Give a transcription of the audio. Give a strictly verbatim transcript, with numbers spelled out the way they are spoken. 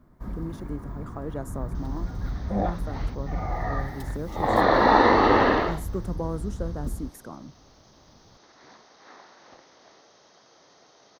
که میشه دیتاهای خارج از سازمان بحث اشبار ریسرچ از دو تا بازوش داره در سیکس گام.